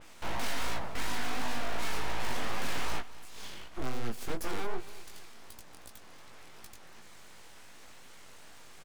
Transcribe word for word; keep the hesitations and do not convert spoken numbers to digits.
Filtering.